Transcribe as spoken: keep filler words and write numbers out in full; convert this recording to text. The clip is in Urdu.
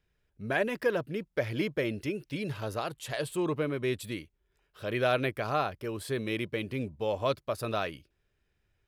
میں نے کل اپنی پہلی پینٹنگ تین ہزار چھ سو روپے میں بیچ دی۔ خریدار نے کہا کہ اسے میری پینٹنگ بہت پسند آئی!